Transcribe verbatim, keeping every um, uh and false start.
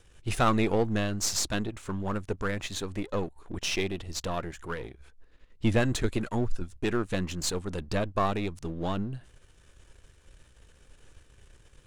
He found the old man suspended from one of the branches of the oak which shaded his daughter's grave. He then took an oath of bitter vengeance over the dead body of the one